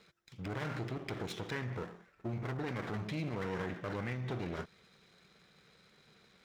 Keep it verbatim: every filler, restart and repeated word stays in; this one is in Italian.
Durante tutto questo tempo, un problema continuo era il pagamento della